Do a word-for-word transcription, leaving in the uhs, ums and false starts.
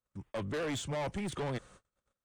a very small piece going